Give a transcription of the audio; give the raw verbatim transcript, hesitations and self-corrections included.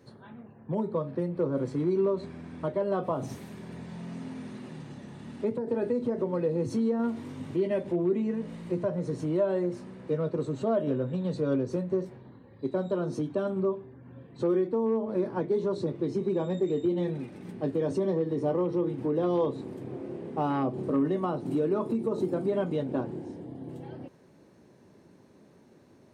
Muy contentos de recibirlos acá en La Paz. Esta estrategia, como les decía, viene a cubrir estas necesidades que nuestros usuarios, los niños y adolescentes, están transitando, sobre todo eh, aquellos específicamente que tienen alteraciones del desarrollo vinculados a problemas biológicos y también ambientales.